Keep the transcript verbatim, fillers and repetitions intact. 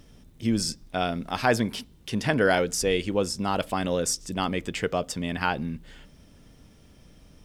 he was um, a Heisman c- contender, I would say. He was not a finalist, did not make the trip up to Manhattan.